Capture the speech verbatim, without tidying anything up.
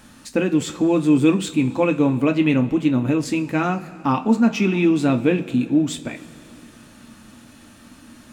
v stredu schôdzu s ruským kolegom Vladimírom Putinom v Helsinkách a označili ju za veľký úspech.